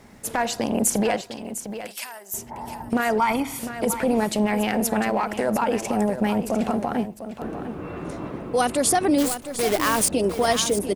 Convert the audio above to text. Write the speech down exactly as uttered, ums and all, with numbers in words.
Especially needs to be educated needs to be because my life is pretty much in their hands when I walk through a body scanner with my insulin pump on. Well, after seven News started asking questions, the